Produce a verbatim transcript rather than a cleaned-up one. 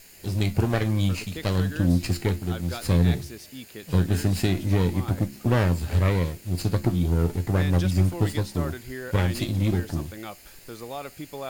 z nejpromarnějších talentů české hudební scény. Myslím si, že i pokud u nás hraje něco takového, jako vám nabízím v podstatu v rámci indie rocku,